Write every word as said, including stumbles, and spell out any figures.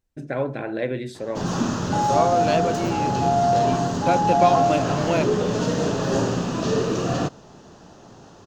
اتعود على اللعيبه دي الصراحه. اه اللعيبه دي يعني تلات ارباعهم اموات.